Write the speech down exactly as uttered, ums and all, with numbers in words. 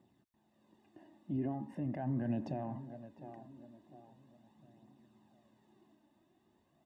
You don't think I'm gonna tell?